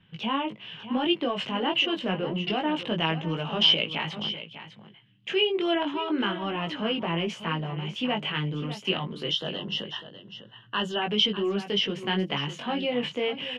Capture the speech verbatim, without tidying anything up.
کرد، ماری داوطلب شد و به اونجا رفت تا در دوره‌ها شرکت کنه. توی این دوره‌ها مهارت‌هایی برای سلامتی و تندرستی آموزش داده می‌شد. از روش درست شستن دست‌ها گرفته